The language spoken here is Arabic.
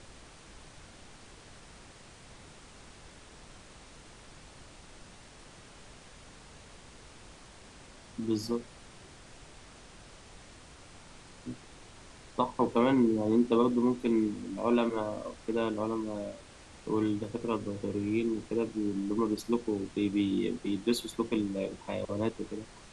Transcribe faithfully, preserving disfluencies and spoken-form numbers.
بالظبط. صح. وكمان يعني انت برضه ممكن العلماء أو كده، العلماء والدكاترة البيطريين وكده بي- اللي هم بيسلكوا بي- بي- بيدرسوا سلوك ال- الحيوانات وكده.